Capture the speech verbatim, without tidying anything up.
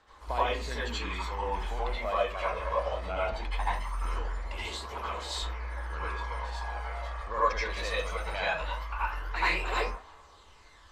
Five centuries old forty-five caliber automatic. It is the house. Roger his head for the cabinet. I, I,